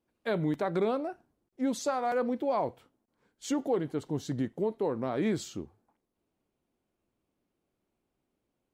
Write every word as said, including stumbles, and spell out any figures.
é muita grana e o salário é muito alto. Se o Corinthians conseguir contornar isso,